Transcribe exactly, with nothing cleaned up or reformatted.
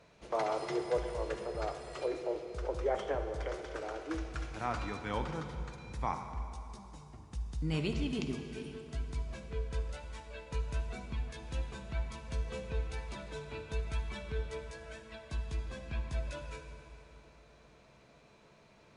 Pa nije potrebno da sada objašnjamo o čemu se radi. Radio Beograd dva. Nevidljivi ljudi.